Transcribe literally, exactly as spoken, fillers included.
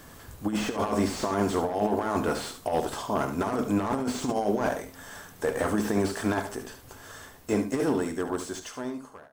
We show how these signs are all around us all the time, not, not in a small way, that everything is connected. In Italy, there was this train crash.